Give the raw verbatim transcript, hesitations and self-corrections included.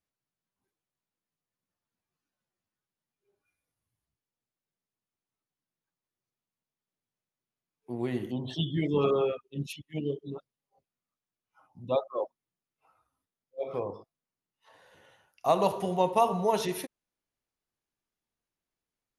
Oui, une figure, heu, une figure, heu D'accord. D'accord. Alors pour ma part, moi j'ai fait